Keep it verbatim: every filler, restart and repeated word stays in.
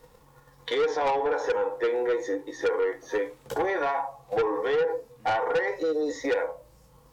que esa obra se mantenga y se, y se, re, se pueda volver a reiniciar.